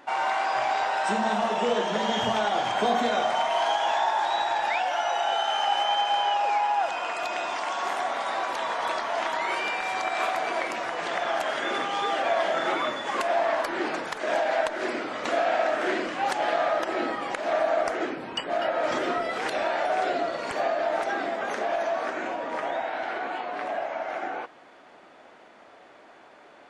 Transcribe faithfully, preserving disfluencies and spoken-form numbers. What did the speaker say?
Do my heart good, make me proud. Fuck yeah.